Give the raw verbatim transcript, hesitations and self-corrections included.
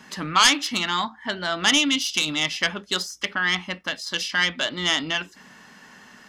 to my channel. Hello, my name is Jamish. I hope you'll stick around and hit that subscribe button and that notification